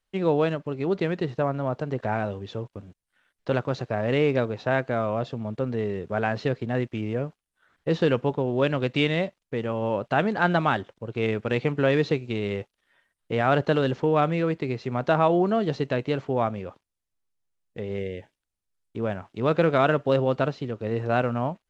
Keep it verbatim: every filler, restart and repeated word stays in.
Digo, bueno, porque últimamente se está mandando bastante cagado Ubisoft con todas las cosas que agrega o que saca o hace un montón de balanceos que nadie pidió. Eso es lo poco bueno que tiene, pero también anda mal, porque por ejemplo hay veces que eh, ahora está lo del fuego amigo, viste que si matas a uno ya se te activa el fuego amigo. Eh, y bueno, igual creo que ahora lo podés votar si lo querés dar o no,